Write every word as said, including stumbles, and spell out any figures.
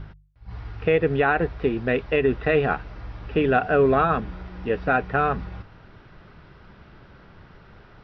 Kedem yadati me eduteha, ki la olam yasatam.